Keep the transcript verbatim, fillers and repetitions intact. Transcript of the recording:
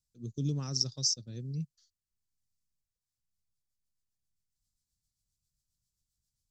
بيكون له معزة خاصة، فاهمني؟